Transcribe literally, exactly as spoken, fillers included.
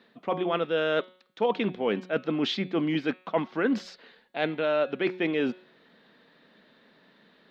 probably one of the talking points at the Mushito Music Conference. And uh, the big thing is